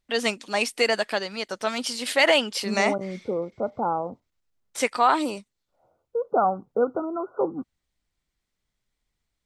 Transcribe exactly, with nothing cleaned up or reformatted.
Por exemplo, na esteira da academia é totalmente diferente, né? Muito, total. Você corre? Então, eu também não sou